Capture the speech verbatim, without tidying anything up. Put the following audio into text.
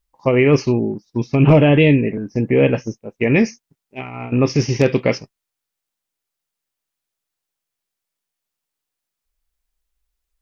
jodido su, su zona horaria en el sentido de las estaciones. Ah, no sé si sea tu caso.